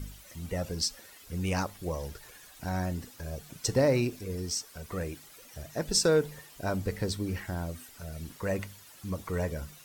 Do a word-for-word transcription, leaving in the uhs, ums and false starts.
endeavors in the app world. And uh, today is a great uh, episode um, because we have um, Greg McGregor